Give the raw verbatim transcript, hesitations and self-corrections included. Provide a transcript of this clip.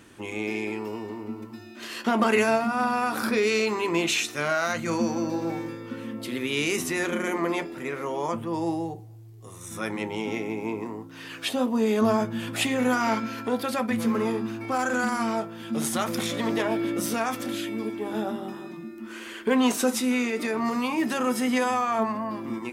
О морях и не мечтаю, телевизор мне природу заменил. Что было вчера, то забыть мне пора. С завтрашнего дня, с завтрашнего дня. Ни соседям, ни друзьям, ни